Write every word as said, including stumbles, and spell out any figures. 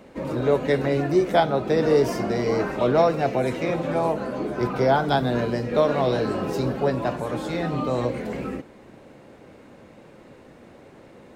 Lo que me indican hoteles de Colonia, por ejemplo, es que andan en el entorno del cincuenta por ciento.